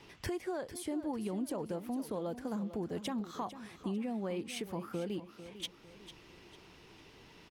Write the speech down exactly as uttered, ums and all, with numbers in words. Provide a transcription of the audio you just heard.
推特宣布永久地封锁了特朗普的账号，您认为是否合理？